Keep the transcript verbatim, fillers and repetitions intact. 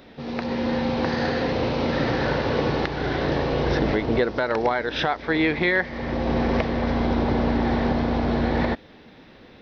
See if we can get a better, wider shot for you here.